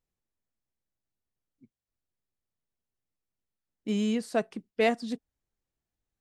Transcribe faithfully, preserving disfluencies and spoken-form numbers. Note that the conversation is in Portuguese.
E isso aqui perto de